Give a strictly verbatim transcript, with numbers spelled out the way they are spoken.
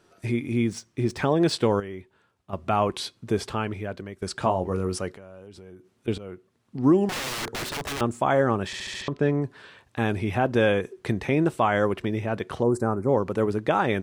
he, he's he's telling a story about this time he had to make this call where there was like a, there's a there's a room or something on fire on a sh- something, and he had to contain the fire, which means he had to close down a door. But there was a guy in